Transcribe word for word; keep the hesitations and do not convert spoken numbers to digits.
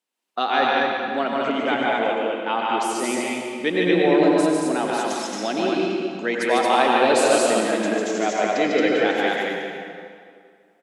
Uh, I want to piggyback on what Alec was saying. Been to New Orleans when I was twenty. Great spot. I was stuck in the tourist trap. I did go to a cafe.